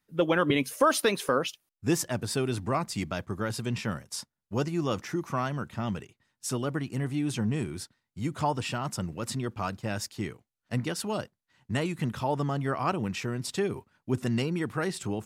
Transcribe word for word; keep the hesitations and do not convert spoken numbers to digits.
the winter meetings. First things first. This episode is brought to you by Progressive Insurance. Whether you love true crime or comedy, celebrity interviews or news, you call the shots on what's in your podcast queue. And guess what? Now you can call them on your auto insurance too with the Name Your Price tool